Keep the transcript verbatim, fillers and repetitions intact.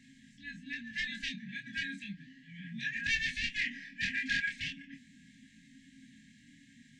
Let me tell you something. Let me tell you something. Let me tell you something. Let me tell you something.